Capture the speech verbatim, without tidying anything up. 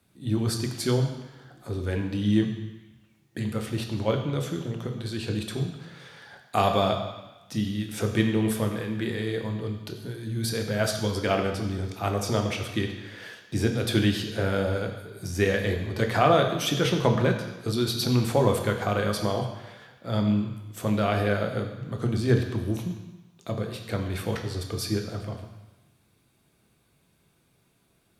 Jurisdiktion. Also wenn die ihn verpflichten wollten dafür, dann könnten die sicherlich tun. Aber die Verbindung von N B A und, und U S A Basketball, also gerade wenn es um die A-Nationalmannschaft geht, die sind natürlich äh, sehr eng. Und der Kader steht ja schon komplett, also es ist ja nur ein vorläufiger Kader erstmal auch. Ähm, von daher, äh, man könnte sicherlich berufen, aber ich kann mir nicht vorstellen, dass das passiert einfach.